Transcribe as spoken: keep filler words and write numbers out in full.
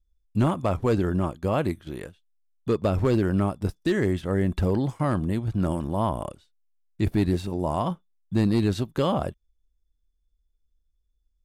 not by whether or not God exists, but by whether or not the theories are in total harmony with known laws. If it is a law, then it is of God.